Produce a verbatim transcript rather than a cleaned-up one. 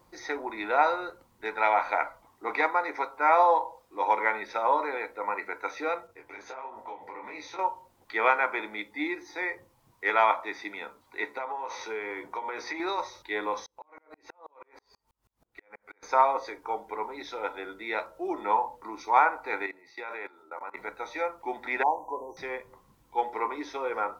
seguridad de trabajar. Lo que han manifestado los organizadores de esta manifestación, expresado un compromiso que van a permitirse el abastecimiento. Estamos eh, convencidos que los organizadores que han expresado ese compromiso desde el día uno, incluso antes de iniciar el, la manifestación, cumplirán con ese compromiso de mantener